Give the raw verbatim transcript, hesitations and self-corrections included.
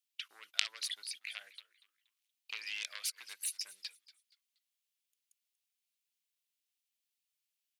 hohen Arbeitslosigkeit, der sie ausgesetzt sind.